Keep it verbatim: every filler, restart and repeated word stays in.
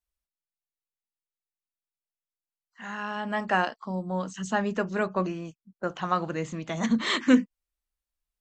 ああ、なんか、こう、もう、ささみとブロッコリーと卵ですみたいな。